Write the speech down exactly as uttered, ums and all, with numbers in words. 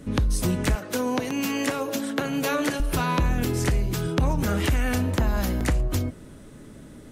Sneak out the window and down the fire escape. Hold my hand tight.